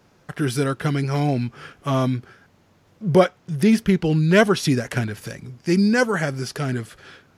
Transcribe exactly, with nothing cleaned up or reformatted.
doctors that are coming home. Um, but these people never see that kind of thing. They never have this kind of